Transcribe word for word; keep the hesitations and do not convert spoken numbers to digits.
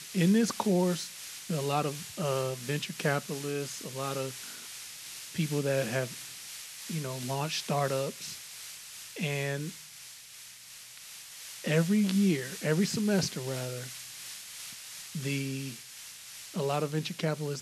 In this course, a lot of uh, venture capitalists, a lot of people that have, you know, launched startups, and every year, every semester rather, the a lot of venture capitalists